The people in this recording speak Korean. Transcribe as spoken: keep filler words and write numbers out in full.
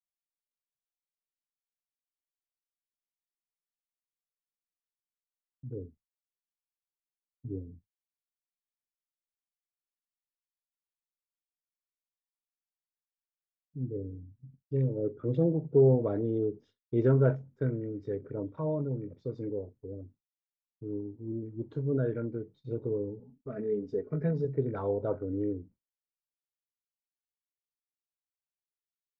네. 네. 네. 이제 뭐 방송국도 많이 예전 같은 이제 그런 파워는 없어진 것 같고요. 그, 이 유튜브나 이런 데서도 많이 이제 콘텐츠들이 나오다 보니